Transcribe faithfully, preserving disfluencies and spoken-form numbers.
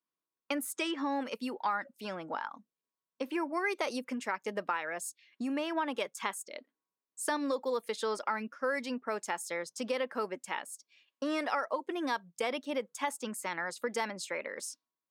And stay home if you aren't feeling well. If you're worried that you've contracted the virus, you may want to get tested. Some local officials are encouraging protesters to get a COVID test and are opening up dedicated testing centers for demonstrators.